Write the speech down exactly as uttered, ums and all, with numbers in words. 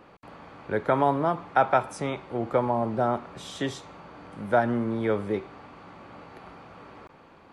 Le commandement appartient au commandant Shishvaniovitch.